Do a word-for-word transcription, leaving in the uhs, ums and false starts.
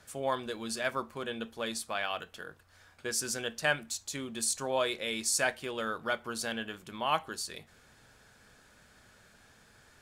form that was ever put into place by Ataturk. This is an attempt to destroy a secular representative democracy.